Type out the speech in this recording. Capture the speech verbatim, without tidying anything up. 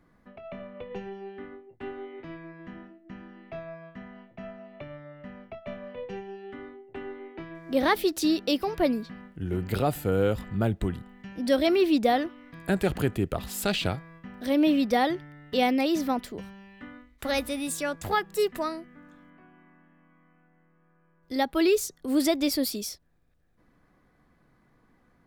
Graffiti et compagnie. Le graffeur malpoli. De Rémi Vidal. Interprété par Sacha, Rémi Vidal et Anaïs Vintour. Pour les éditions trois petits points. La police, vous êtes des saucisses.